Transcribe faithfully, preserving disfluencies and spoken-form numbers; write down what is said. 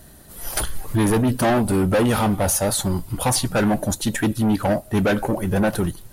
Les habitants de Bayrampaşa sont principalement constitués d'immigrants des Balkans et d'Anatolie.